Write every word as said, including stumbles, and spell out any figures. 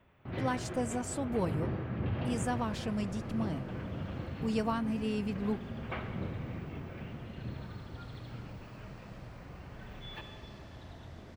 Плачте за собою і за вашими дітьми. У Євангелії від Луки.